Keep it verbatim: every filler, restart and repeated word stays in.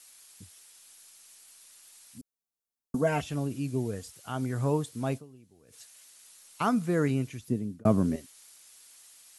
Rationally Egoist. I'm your host, Michael Leibowitz. I'm very interested in government.